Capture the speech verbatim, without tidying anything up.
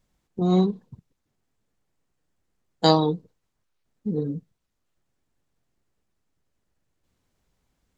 مم. اه. مم.